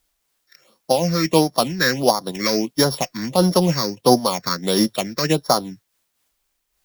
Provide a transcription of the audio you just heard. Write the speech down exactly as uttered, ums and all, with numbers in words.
我去到粉嶺華明路約十五分鐘後到麻煩你等多一陣